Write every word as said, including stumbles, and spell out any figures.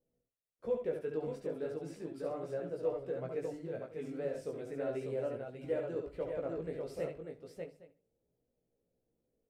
Kort efter domstolens beslut så anlände dottern Makasiva till Veso med sina allierade, grävde upp kropparna på nytt och sänkt.